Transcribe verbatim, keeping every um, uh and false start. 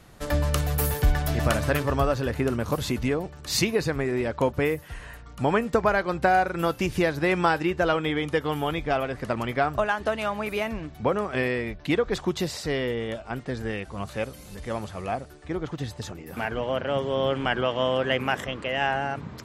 Y para estar informado has elegido el mejor sitio. Sigues en Mediodía Cope. Momento para contar noticias de Madrid a la una y veinte con Mónica Álvarez. ¿Qué tal, Mónica? Hola, Antonio, muy bien. Bueno, eh, quiero que escuches, eh, antes de conocer de qué vamos a hablar, quiero que escuches este sonido. Más luego robos, más luego la imagen que da,